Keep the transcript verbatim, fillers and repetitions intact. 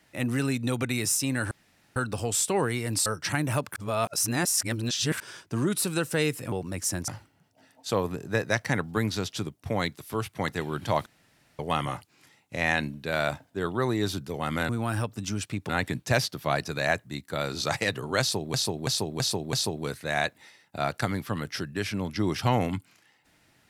and really nobody has seen or heard the whole story, and start trying to help us the roots of their faith, and will make sense. So that that kind of brings us to the point, the first point that we were talking about, dilemma. And uh, there really is a dilemma. We want to help the Jewish people. And I can testify to that because I had to wrestle, whistle, whistle, whistle, whistle with that uh, coming from a traditional Jewish home.